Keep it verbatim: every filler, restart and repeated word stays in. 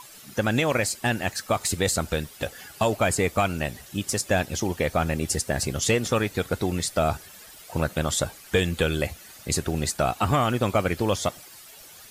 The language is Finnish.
Tämä Neores N X kaksi vessanpönttö aukaisee kannen itsestään ja sulkee kannen itsestään. Siinä on sensorit, jotka tunnistaa, kun olet menossa pöntölle, niin se tunnistaa, ahaa, nyt on kaveri tulossa.